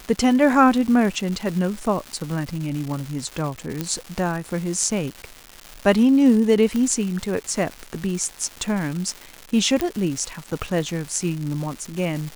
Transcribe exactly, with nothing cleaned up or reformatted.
The tender-hearted merchant had no thoughts of letting any one of his daughters die for his sake, but he knew that if he seemed to accept the beast's terms, he should at least have the pleasure of seeing them once again,